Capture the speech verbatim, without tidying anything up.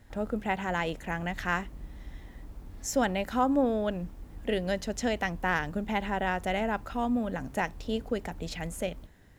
โทษคุณแพรทาราอีกครั้งนะคะส่วนในข้อมูลหรือเงินชดเชยต่างๆคุณแพรทาราจะได้รับข้อมูลหลังจากที่คุยกับดิฉันเสร็จ